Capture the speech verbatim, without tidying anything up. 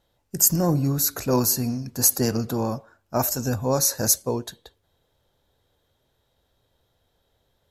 It's no use closing the stable door after the horse has bolted.